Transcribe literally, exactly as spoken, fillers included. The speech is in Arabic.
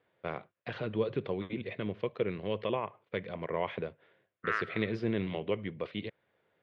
فأخد وقت طويل، إحنا بنفكّر إن هو طلع فجأة مرّة واحدة، بس في حين إذ إن الموضوع بيبقى فيه